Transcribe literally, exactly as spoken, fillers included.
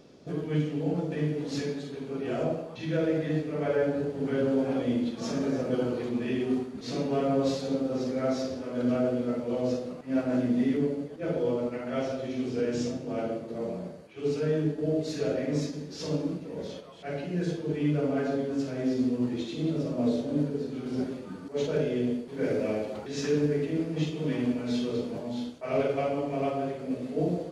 Depois de um longo tempo no centro inspetorial, tive a alegria de trabalhar em Campo Velho novamente, em Santa Isabel do Rio Negro, em São Paulo, Nossa Senhora das Graças, na Memória Milagrosa, em Ananindeua, e agora na casa de José em São Paulo do Trabalho. José e o povo cearense são muito próximos. Aqui descobri ainda mais minhas raízes nordestinas, amazônicas e josefinas. Gostaria, de verdade, de ser um pequeno instrumento nas suas mãos para levar uma palavra de conforto